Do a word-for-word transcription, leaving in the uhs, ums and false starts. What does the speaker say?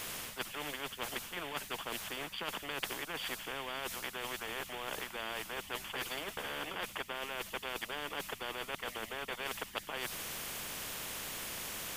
الجمل يصبح مئتين وواحد وخمسين شخص ماتوا إلى الشفاء وعادوا إلى ولاياتهم وإلى عائلاتنا مسالمين. نأكد على التبادل، نأكد على الكمامات كذلك التقاعد.